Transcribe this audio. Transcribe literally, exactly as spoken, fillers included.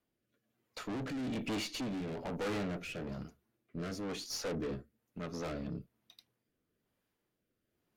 Tłukli i pieścili ją oboje na przemian, na złość sobie, nawzajem.